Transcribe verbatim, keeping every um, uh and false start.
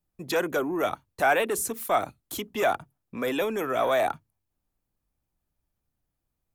jar garura tare da siffa kifiya mai launin rawaya.